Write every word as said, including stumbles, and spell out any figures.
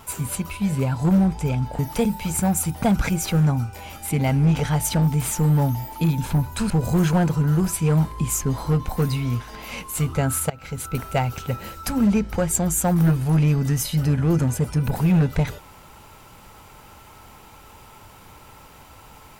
s'épuise et à remonter un coup de telle puissance est impressionnant. C'est la migration des saumons et ils font tout pour rejoindre l'océan et se reproduire. C'est un sacré spectacle. Tous les poissons semblent voler au-dessus de l'eau dans cette brume perpétuelle.